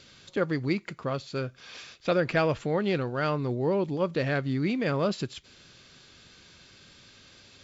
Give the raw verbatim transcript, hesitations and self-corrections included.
every week across uh, Southern California and around the world. Love to have you email us. It's